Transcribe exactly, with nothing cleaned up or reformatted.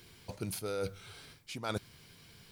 and for humanity